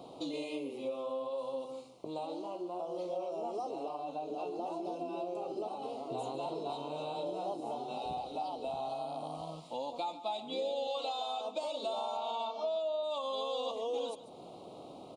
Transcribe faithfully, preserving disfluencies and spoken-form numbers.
La la la la la la la la la la la. Oh campagnola bella.